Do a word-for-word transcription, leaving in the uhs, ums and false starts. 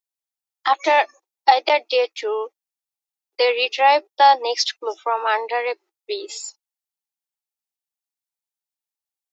After either day two, they retrieve the next clue from under a bridge.